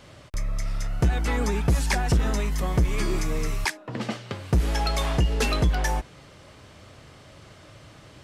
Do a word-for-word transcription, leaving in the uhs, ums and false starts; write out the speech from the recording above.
Every week is fashion week for me.